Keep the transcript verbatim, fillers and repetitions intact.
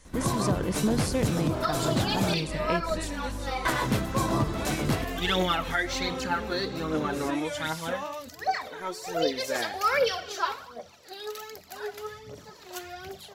This result is most certainly accomplished by means of apes. You don't want heart-shaped chocolate? You only want normal chocolate? How silly is that? Oreo chocolate.